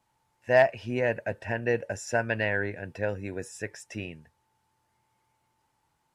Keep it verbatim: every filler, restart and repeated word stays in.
that he had attended a seminary until he was sixteen.